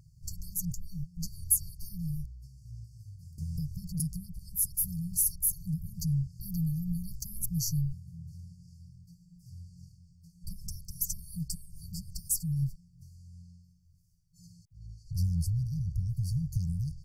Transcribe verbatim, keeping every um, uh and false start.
two thousand twelve G M C Academy. It features a three point six liter six-cylinder engine and an automatic transmission. Contact us today to arrange your test drive. James Wood Auto Park is located at